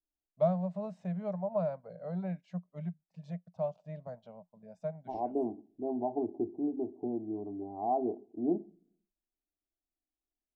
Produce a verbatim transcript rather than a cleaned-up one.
Ben waffle'ı seviyorum ama yani böyle öyle çok ölüp gidecek bir tatlı değil bence waffle ya. Sen ne Abi düşünüyorsun? ben waffle kesinlikle sevmiyorum ya abi. Niye?